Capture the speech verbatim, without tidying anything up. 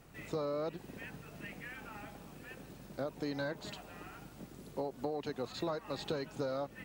third. At the next. Oh, Baltic, a slight mistake there.